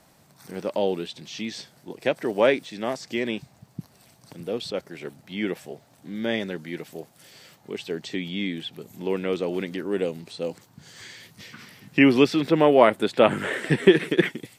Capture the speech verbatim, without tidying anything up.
They're the oldest, and she's kept her weight. She's not skinny. And those suckers are beautiful. Man, they're beautiful. Wish there were two ewes, but Lord knows I wouldn't get rid of them. So he was listening to my wife this time.